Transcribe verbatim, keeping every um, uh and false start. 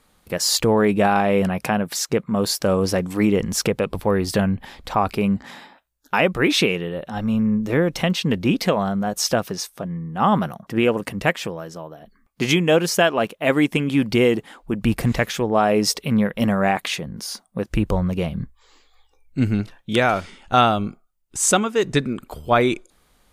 a story guy, and I kind of skip most of those. I'd read it and skip it before he's done talking. I appreciated it. I mean, their attention to detail on that stuff is phenomenal, to be able to contextualize all that. Did you notice that, like, everything you did would be contextualized in your interactions with people in the game? Mm-hmm. Yeah. Um, some of it didn't quite